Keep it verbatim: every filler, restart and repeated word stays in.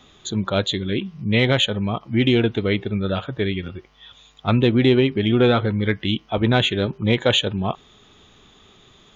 காட்சிகளை நேகா சர்மா வீடியோ எடுத்து வைத்திருந்ததாக தெரிகிறது. அந்த வீடியோவை வெளியிடுவதாக மிரட்டி அவினாஷிடம் நேகா சர்மா